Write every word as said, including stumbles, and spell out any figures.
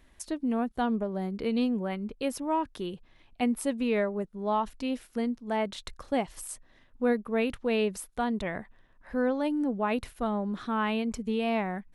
of Northumberland in England is rocky and severe with lofty flint-ledged cliffs, where great waves thunder, hurling the white foam high into the air.